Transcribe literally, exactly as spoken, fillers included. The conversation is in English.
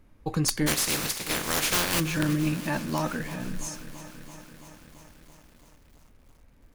The conspiracy was to get Russia and Germany at loggerheads.